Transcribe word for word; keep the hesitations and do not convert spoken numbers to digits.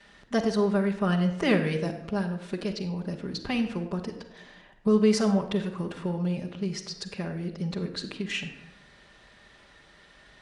That is all very fine in theory, that plan of forgetting whatever is painful, but it will be somewhat difficult for me, at least, to carry it into execution.